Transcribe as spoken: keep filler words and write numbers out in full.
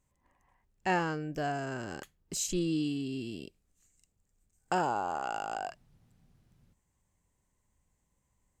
and uh, she uh